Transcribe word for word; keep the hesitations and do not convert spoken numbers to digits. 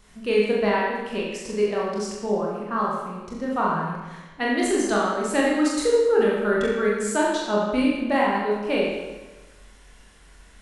gave the bag of cakes to the eldest boy, Alfie, to divide, and Missus Donnelly said it was too good of her to bring such a big bag of cake.